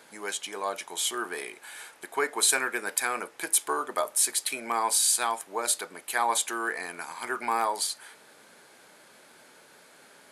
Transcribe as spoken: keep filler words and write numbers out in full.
U S Geological Survey. The quake was centered in the town of Pittsburgh, about sixteen miles southwest of McAlester and one hundred miles